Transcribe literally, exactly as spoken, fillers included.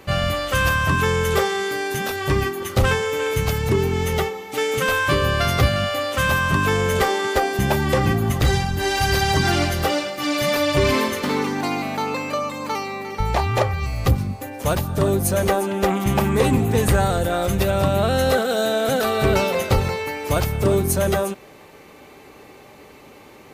पत्तो सनम इंतजार आंब्या पत्तो सनम